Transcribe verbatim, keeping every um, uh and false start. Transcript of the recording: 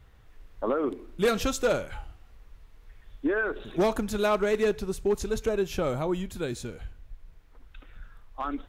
Hello. Leon Schuster. Yes. Welcome to Loud Radio, to the Sports Illustrated show. How are you today, sir? I'm